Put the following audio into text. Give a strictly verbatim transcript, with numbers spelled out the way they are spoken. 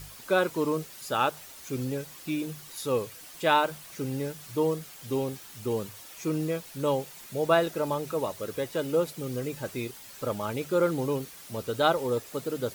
उपकार करून सात शुन्य तीन स चार शुन्य दोन दोन दोन शुन्य णव मोबायल क्रमांक वापरप्याच्या लस नोंदणी खातीर प्रमाणीकरण म्हणून मतदार ओळखपत्र दस्तावेज